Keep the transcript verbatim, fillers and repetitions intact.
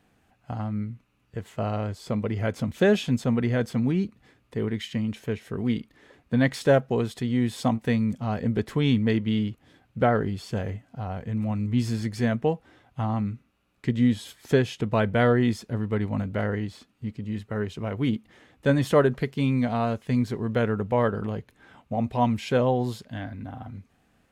Um, if uh, somebody had some fish and somebody had some wheat, they would exchange fish for wheat. The next step was to use something uh, in between, maybe berries, say. Uh, in one Mises example, um, could use fish to buy berries. Everybody wanted berries. You could use berries to buy wheat. Then they started picking uh, things that were better to barter, like wampum shells and um,